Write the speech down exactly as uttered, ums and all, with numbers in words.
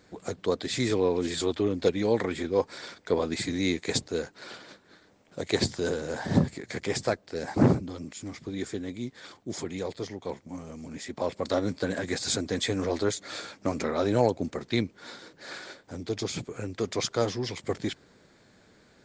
actuat així. A la legislatura anterior, el regidor que va decidir aquesta, aquesta, que aquest acte doncs, no es podia fer aquí, oferia altres locals municipals. Per tant, aquesta sentència a nosaltres no ens agrada i no la compartim. En tots els, en tots els casos, els partits